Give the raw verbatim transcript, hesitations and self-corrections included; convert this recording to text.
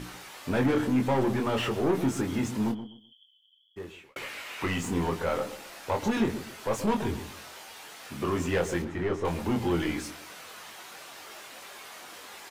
На верхней палубе нашего офиса есть ну... пояснила Кара. Поплыли? Посмотрим? Друзья с интересом выплыли из